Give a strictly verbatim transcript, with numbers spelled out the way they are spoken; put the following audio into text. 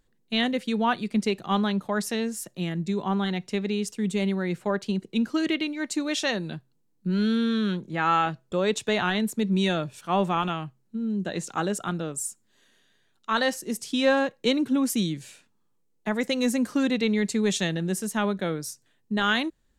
And if you want, you can take online courses and do online activities through January fourteenth, included in your tuition. Hm, ja, Deutsch B eins mit mir, Frau Warner. Hm, da ist alles anders. Alles ist hier inklusiv. Everything is included in your tuition, and this is how it goes. Nine,